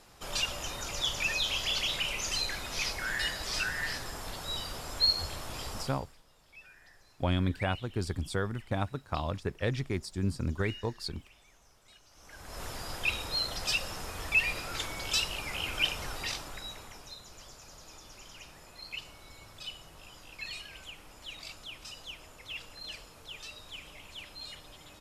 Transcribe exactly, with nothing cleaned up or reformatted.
Itself. Wyoming Catholic is a conservative Catholic college that educates students in the great books and